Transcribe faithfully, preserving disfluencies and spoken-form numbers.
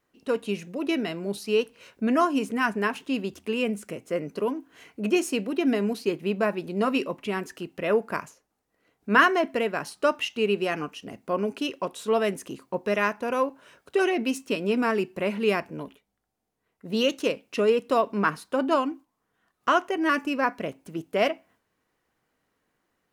Totiž budeme musieť mnohí z nás navštíviť klientské centrum, kde si budeme musieť vybaviť nový občiansky preukaz. Máme pre vás top štyri vianočné ponuky od slovenských operátorov, ktoré by ste nemali prehliadnúť. Viete, čo je to Mastodon? Alternatíva pre Twitter